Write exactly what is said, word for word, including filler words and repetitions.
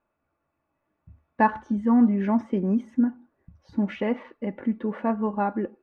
Partisan du jansénisme, son chef est plutôt favorable